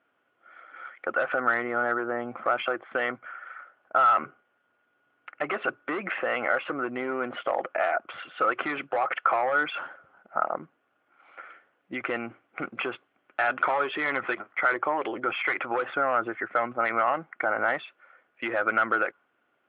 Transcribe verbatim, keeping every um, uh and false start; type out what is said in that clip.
Got the F M radio and everything. Flashlight's the same. Um, I guess a big thing are some of the new installed apps. So like here's blocked callers. Um, you can just add callers here, and if they try to call, it'll go straight to voicemail as if your phone's not even on. Kind of nice. If you have a number that